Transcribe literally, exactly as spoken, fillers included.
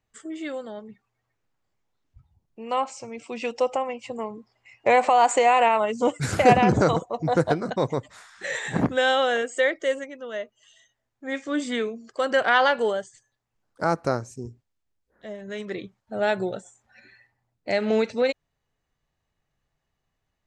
Fugiu o nome. Nossa, me fugiu totalmente o nome. Eu ia falar Ceará, mas não é Ceará, não. Não, não. Não, é certeza que não é. Me fugiu. Quando eu... Alagoas. Ah, tá, sim. É, lembrei. Alagoas. É muito bonito.